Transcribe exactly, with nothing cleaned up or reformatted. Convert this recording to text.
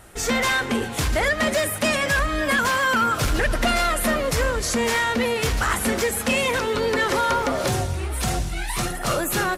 शराबी दिल में जिसके गम न हो, लुट गया समझो शराबी पास जिसके हम न हो।